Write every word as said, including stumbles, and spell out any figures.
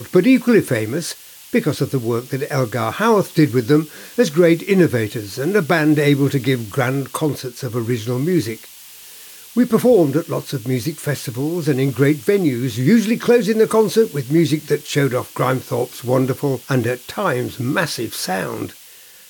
but equally famous because of the work that Elgar Howarth did with them as great innovators and a band able to give grand concerts of original music. We performed at lots of music festivals and in great venues, usually closing the concert with music that showed off Grimethorpe's wonderful and at times massive sound.